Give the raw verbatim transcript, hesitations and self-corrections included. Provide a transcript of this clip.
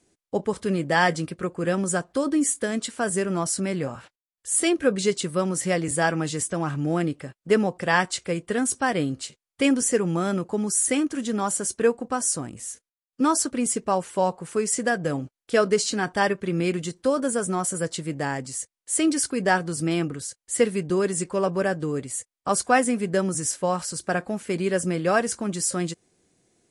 Oportunidade em que procuramos a todo instante fazer o nosso melhor. Sempre objetivamos realizar uma gestão harmônica, democrática e transparente, tendo o ser humano como centro de nossas preocupações. Nosso principal foco foi o cidadão, que é o destinatário primeiro de todas as nossas atividades, sem descuidar dos membros, servidores e colaboradores, aos quais envidamos esforços para conferir as melhores condições de